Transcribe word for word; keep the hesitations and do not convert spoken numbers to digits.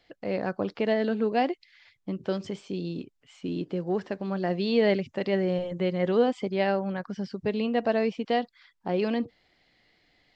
eh, a cualquiera de los lugares. Entonces, si, si te gusta como la vida y la historia de, de Neruda, sería una cosa súper linda para visitar. Ahí uno